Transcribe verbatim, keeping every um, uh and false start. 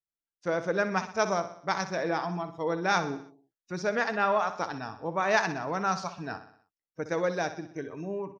ف فلمّا احتضر بعث إلى عمر فولاه، فسمعنا وأطعنا وبايعنا وناصحنا، فتولى تلك الأمور